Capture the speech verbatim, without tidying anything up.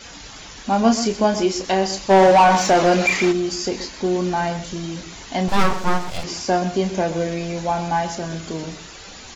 Number sequence is S four one seven three six two nine G and date of birth is seventeenth February one nine seven two.